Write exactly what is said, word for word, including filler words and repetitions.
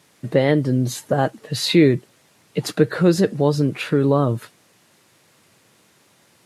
abandons that pursuit, it's because it wasn't true love.